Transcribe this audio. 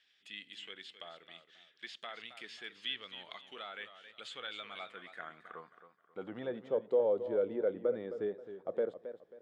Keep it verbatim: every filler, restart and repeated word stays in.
i suoi risparmi, risparmi che servivano a curare la sorella malata di cancro. Dal duemiladiciotto a oggi la lira libanese ha perso